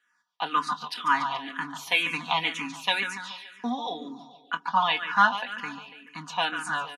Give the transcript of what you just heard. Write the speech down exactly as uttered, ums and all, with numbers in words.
a loss of time and, and saving energy. So it's all applied perfectly in terms of